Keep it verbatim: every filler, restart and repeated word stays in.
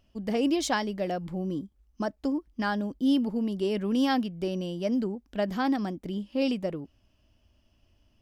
ಧೈರ್ಯಶಾಲಿಗಳ ಭೂಮಿ ಮತ್ತು ನಾನು ಈ ಭೂಮಿಗೆ ಋಣಿಯಾಗಿದ್ದೇನೆ ಎಂದು ಪ್ರಧಾನಮಂತ್ರಿ ಹೇಳಿದರು.